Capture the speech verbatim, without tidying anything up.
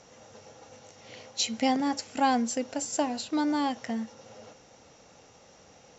чемпионат франции пассаж монако